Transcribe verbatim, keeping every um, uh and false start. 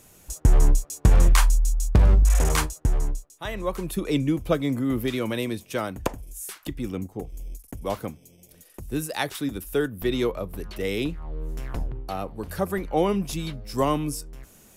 Hi and welcome to a new Plugin Guru video. My name is John Skippy Limcool. Welcome. This is actually the third video of the day. Uh, we're covering O M G Drums